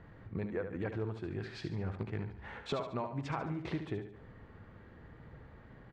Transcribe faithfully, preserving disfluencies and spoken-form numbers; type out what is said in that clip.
Men jeg, jeg glæder mig til, at jeg skal se den i aften, Kenneth. Så nå, vi tager lige et klip til.